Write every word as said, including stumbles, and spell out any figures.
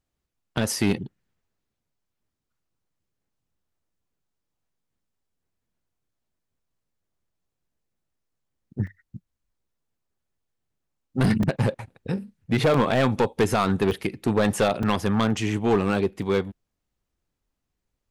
Eh sì, diciamo è un po' pesante perché tu pensa, no, se mangi cipolla non è che ti puoi...